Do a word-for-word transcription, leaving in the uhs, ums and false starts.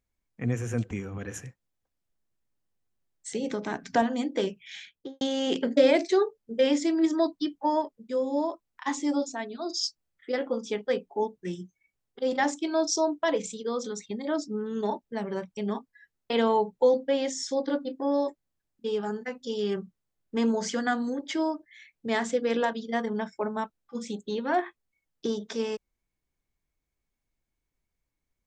en ese sentido, parece. Sí, total, totalmente. Y de hecho, de ese mismo tipo, yo hace dos años fui al concierto de Coldplay. ¿Me dirás que no son parecidos los géneros? No, la verdad que no. Pero Coldplay es otro tipo de banda que me emociona mucho, me hace ver la vida de una forma positiva y que